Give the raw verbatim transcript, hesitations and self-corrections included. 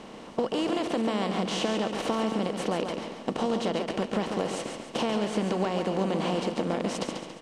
Or even if the man had showed up five minutes late, apologetic but breathless, careless in the way the woman hated the most,